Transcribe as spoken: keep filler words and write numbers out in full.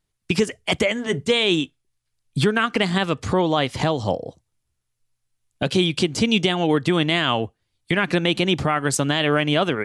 Because at the end of the day, you're not going to have a pro-life hellhole. Okay, you continue down what we're doing now, you're not going to make any progress on that or any other